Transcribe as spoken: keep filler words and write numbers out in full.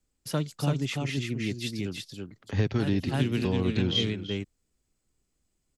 sanki kardeşmişiz gibi yetiştirildik. Hep öyleydik. Her birinin evindeydik.